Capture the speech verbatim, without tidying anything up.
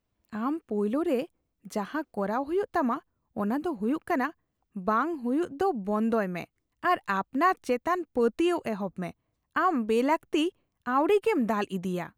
ᱟᱢ ᱯᱳᱭᱞᱳ ᱨᱮ ᱡᱟᱦᱟᱸ ᱠᱚᱨᱟᱣ ᱦᱩᱭᱩᱜ ᱛᱟᱢᱟ ᱚᱱᱟ ᱫᱚ ᱦᱩᱭᱩᱜ ᱠᱟᱱᱟ ᱵᱟᱝ ᱦᱩᱭᱩᱜ ᱫᱚ ᱵᱚᱱᱫᱚᱭ ᱢᱮ ᱟᱨ ᱟᱯᱱᱟᱨ ᱪᱮᱛᱟᱱ ᱯᱟᱹᱛᱭᱟᱹᱣ ᱮᱦᱚᱵ ᱢᱮ ᱾ ᱟᱢ ᱵᱮᱞᱟᱹᱠᱛᱤ ᱟᱹᱣᱲᱤᱜᱮᱢ ᱫᱟᱞ ᱤᱫᱤᱭᱟ ᱾